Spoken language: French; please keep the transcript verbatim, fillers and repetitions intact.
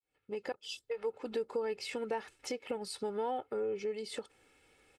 Mais comme je fais beaucoup de corrections d'articles en ce moment, euh, je lis surtout